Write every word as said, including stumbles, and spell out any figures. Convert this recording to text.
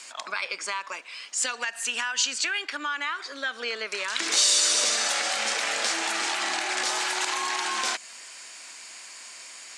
Right, exactly. So let's see how she's doing. Come on out, lovely Olivia.